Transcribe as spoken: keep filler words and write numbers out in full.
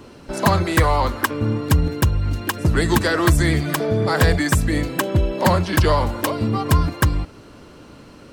Turn me on. Sprinkle kerosene, my head is spin. On the jump.